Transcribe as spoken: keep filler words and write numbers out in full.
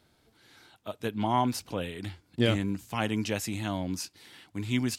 uh, that Moms played yeah. in Fighting Jesse Helms when he was